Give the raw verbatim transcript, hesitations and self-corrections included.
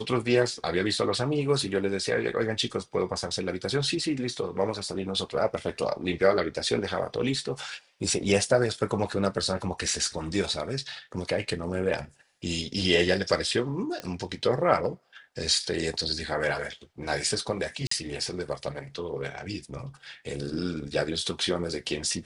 otros días había visto a los amigos y yo les decía, oigan chicos, ¿puedo pasarse en la habitación? Sí, sí, listo, vamos a salir nosotros. Ah, perfecto. Limpiaba la habitación, dejaba todo listo. Dice, y esta vez fue como que una persona como que se escondió, ¿sabes? Como que, ay, que no me vean. Y, y ella le pareció mm, un poquito raro. Este, y entonces dije, a ver, a ver, nadie se esconde aquí, si es el departamento de David, ¿no? Él ya dio instrucciones de quién sí